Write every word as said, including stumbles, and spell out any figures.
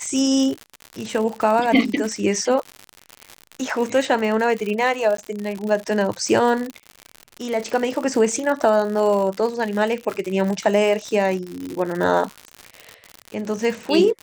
Sí, y yo buscaba gatitos y eso, y justo llamé a una veterinaria a ver si tenían algún gato en adopción, y la chica me dijo que su vecino estaba dando todos sus animales porque tenía mucha alergia y bueno, nada. Entonces fui, Sí.